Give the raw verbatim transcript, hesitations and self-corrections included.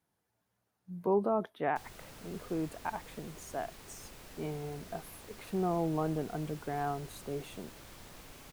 "Bulldog Jack" includes action sets in a fictional London Underground station.